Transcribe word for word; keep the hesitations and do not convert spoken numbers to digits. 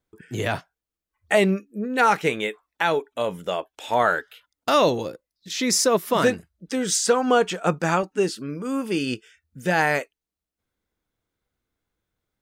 Yeah. And knocking it out of the park. Oh, she's so fun. The, there's so much about this movie that